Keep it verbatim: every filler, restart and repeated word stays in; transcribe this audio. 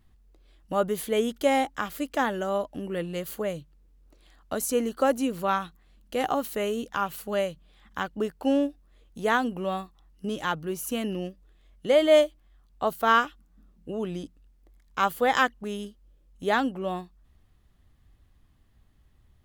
Mobiflɛyi kɛ Africa lɔ nglwɛlɛfuɛ. Ɔsieli Côte d'Ivoire kɛ ɔfɛyi afuɛ akpikún yangluan ni ablosiɛnu lele ɔfa wuli afuɛ akpi yangluan